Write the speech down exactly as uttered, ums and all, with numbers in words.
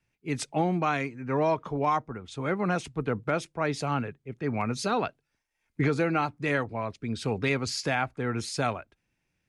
It's owned by, they're all cooperative. So everyone has to put their best price on it if they want to sell it because they're not there while it's being sold. They have a staff there to sell it.